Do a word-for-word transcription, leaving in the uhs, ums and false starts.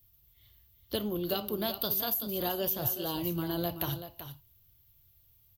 तर मुलगा पुन्हा तसाच निरागस असला आणि म्हणाला, का